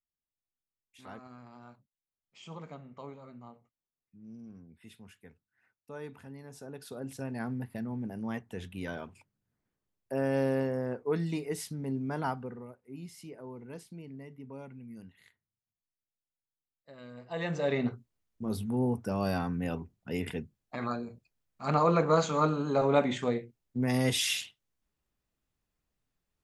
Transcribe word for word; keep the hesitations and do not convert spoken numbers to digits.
مش عارف. ما الشغل كان طويل قوي النهارده. امم مفيش مشكلة. طيب خليني أسألك سؤال سهل يا عم، كنوع من أنواع التشجيع، يلا. آه قول لي اسم الملعب الرئيسي أو الرسمي لنادي بايرن ميونخ. آه، اليانز ارينا. مظبوط أهو يا عم، يلا أي خدمة. عيب عليك. انا اقول لك بقى سؤال لولبي شويه. ماشي.